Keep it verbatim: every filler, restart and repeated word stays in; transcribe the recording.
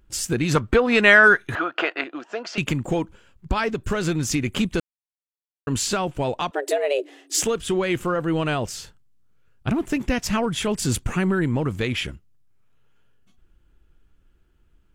that he's a billionaire who can, who thinks he can, quote, buy the presidency to keep the himself while opportunity slips away for everyone else. I don't think that's Howard Schultz's primary motivation.